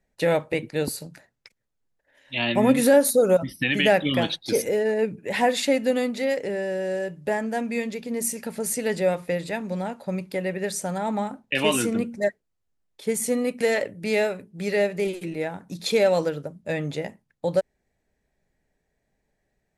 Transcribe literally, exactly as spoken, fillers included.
cevap bekliyorsun. Ama Yani güzel soru. biz seni Bir bekliyorum dakika. Ki, açıkçası. e, her şeyden önce e, benden bir önceki nesil kafasıyla cevap vereceğim buna. Komik gelebilir sana ama Ev alırdım. kesinlikle kesinlikle bir ev, bir ev değil ya. İki ev alırdım önce. O da